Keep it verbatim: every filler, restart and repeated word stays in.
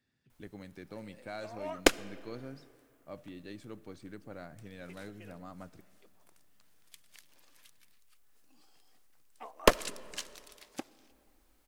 Le comenté todo mi caso y un montón de cosas. Papi, ella hizo lo posible para generarme algo que se llama matrimonio.